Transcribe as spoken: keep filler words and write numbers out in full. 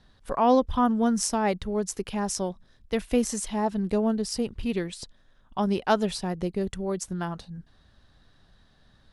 for all upon one side towards the castle their faces have and go unto Saint Peter's, on the other side they go towards the mountain.